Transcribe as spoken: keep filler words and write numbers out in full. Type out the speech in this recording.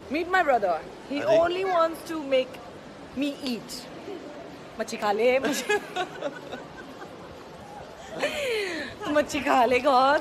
Meet my brother. He only wants to make me eat. मच्छी खा ले, मच्छी खा ले God.